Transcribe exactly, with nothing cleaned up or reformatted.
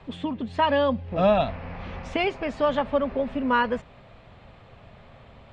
o surto de sarampo. Ah. Seis pessoas já foram confirmadas.